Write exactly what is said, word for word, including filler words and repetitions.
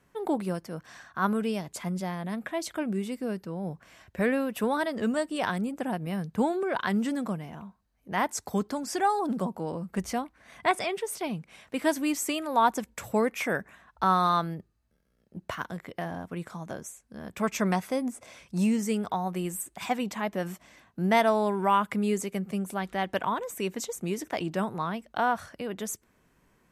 곡이어도 아무리 잔잔한 클래시컬 뮤직이어도 별로 좋아하는 음악이 아니더라면 도움을 안 주는 거네요. That's 고통스러운 거고, 그쵸? That's interesting because we've seen lots of torture, um, uh, what do you call those? Uh, torture methods using all these heavy type of metal, rock music and things like that. But honestly, if it's just music that you don't like, ugh, it would just